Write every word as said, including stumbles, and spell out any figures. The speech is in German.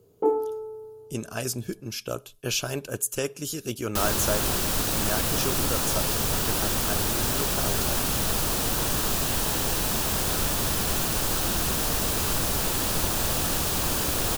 In Eisenhüttenstadt erscheint als tägliche Regionalzeitung die Märkische Ruderzeitung mit einem heimlichen Lokalteil.